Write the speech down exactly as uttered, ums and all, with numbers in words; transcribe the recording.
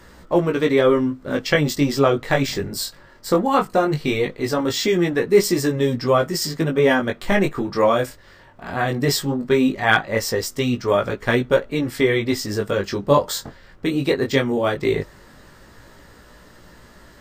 on with the video and uh, change these locations. So what I've done here is I'm assuming that this is a new drive. This is going to be our mechanical drive, and this will be our S S D drive, okay? But in theory this is a virtual box, but you get the general idea.